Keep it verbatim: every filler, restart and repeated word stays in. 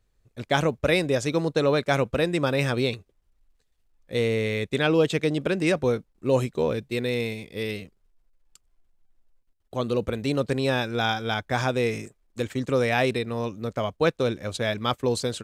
El carro prende, así como usted lo ve, el carro prende y maneja bien. Eh, tiene la luz de check engine prendida, pues lógico, eh, tiene... Eh, cuando lo prendí no tenía la, la caja de, del filtro de aire, no, no estaba puesto, el, o sea, el MAF Flow Sensor